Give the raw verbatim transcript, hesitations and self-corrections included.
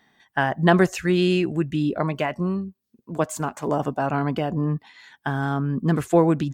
Uh, number three would be Armageddon. What's not to love about Armageddon? Um, number four would be